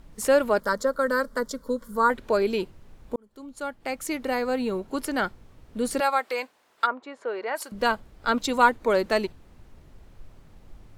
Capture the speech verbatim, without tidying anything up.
जर वताच्या कडार ताची खूब वाट पयली पूण तुमचो टॅक्सी ड्रायव्हर येवंकूच ना. दुसऱ्या वाटेन आमचीं सोयऱ्यां सुद्दां आमची वाट पळयतालीं.